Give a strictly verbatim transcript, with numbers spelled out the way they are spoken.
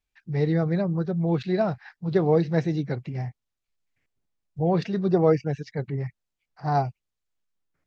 मेरी मम्मी ना मुझे मोस्टली ना मुझे वॉइस मैसेज ही करती है। मोस्टली मुझे वॉइस मैसेज करती है। हाँ